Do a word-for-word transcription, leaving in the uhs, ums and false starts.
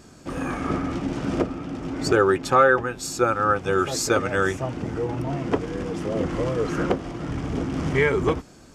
It's their retirement center and their like seminary. Something going on there. There's a lot of cars. Yeah, look.